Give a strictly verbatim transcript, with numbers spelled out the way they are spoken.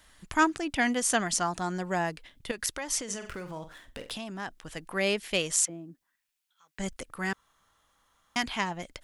promptly turned a somersault on the rug to express his approval, but came up with a grave face, saying, "I'll bet that Grandma can't have it.